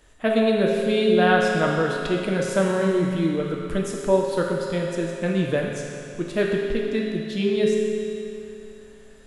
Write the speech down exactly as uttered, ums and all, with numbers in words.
Having in the three last numbers taken a summary review of the principal circumstances and events which have depicted the genius